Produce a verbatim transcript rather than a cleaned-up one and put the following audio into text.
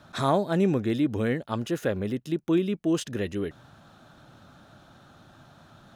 हांव आनी म्हगेली भयण आमचे फॅमिलींतलीं पयलीं पोस्ट ग्रॅज्युएट.